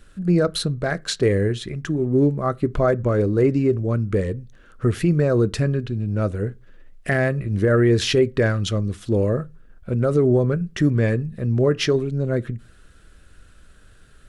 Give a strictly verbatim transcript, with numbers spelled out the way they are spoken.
me up some back stairs into a room occupied by a lady in one bed, her female attendant in another, and, in various shakedowns on the floor, another woman, two men, and more children than I could